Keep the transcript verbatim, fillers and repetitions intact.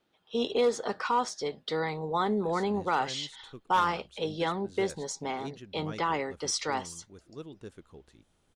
He is accosted during one morning rush by a young businessman in dire distress. With little difficulty,